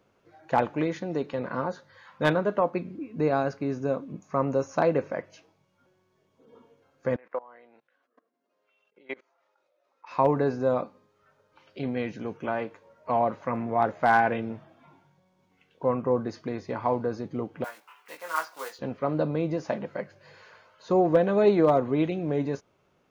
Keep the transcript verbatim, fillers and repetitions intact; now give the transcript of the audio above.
calculation they can ask. The another topic they ask is the from the side effects, phenytoin, if how does the image look like, or from warfarin, control dysplasia, how does it look like. They can ask question from the major side effects. So whenever you are reading major